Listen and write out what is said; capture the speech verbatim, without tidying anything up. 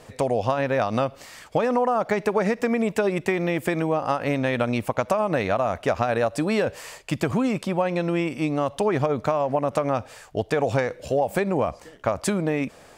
Toro haere ana. Hoi anō rā, kei te wehe te minita i tēnei whenua a ēnei rangi whakatānei. Ara, kia haere atu ia. Ki te hui ki Wainganui i ngā toi hau ka wanatanga o te rohe hoa whenua. Ka tūnei